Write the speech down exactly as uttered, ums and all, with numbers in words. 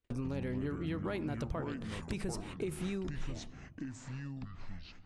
later, and you're you're right in that department, because if you. Because if you